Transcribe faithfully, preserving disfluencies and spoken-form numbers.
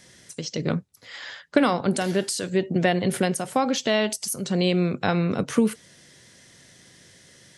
Das Wichtige. Genau, und dann wird, wird werden Influencer vorgestellt, das Unternehmen ähm, approved